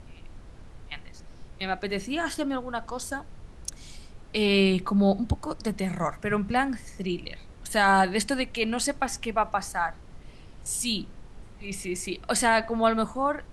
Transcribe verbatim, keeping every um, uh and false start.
¿entiendes? Me apetecía hacerme alguna cosa eh, como un poco de terror, pero en plan thriller. O sea, de esto de que no sepas qué va a pasar. Sí, sí, sí, sí. O sea, como a lo mejor